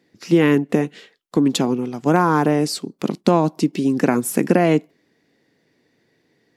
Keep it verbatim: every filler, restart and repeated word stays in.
Il cliente cominciavano a lavorare su prototipi in gran segreto.